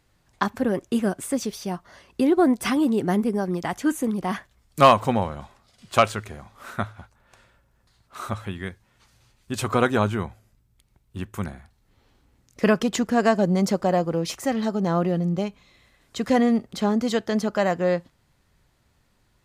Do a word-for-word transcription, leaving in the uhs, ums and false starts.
앞으로는 이거 쓰십시오. 일본 장인이 만든 겁니다. 좋습니다. 아, 고마워요. 잘 쓸게요. 이게 이 젓가락이 아주 이쁘네. 그렇게 주카가 건넨 젓가락으로 식사를 하고 나오려는데 주카는 저한테 줬던 젓가락을